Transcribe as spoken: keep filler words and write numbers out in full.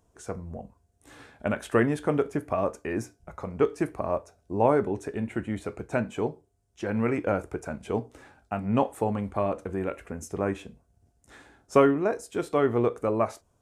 seven one. An extraneous conductive part is a conductive part liable to introduce a potential, generally earth potential, and not forming part of the electrical installation. So let's just overlook the last